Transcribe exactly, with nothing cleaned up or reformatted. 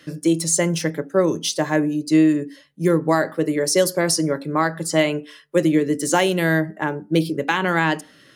data-centric approach to how you do your work, whether you're a salesperson, you're working marketing, whether you're the designer, um, making the banner ad.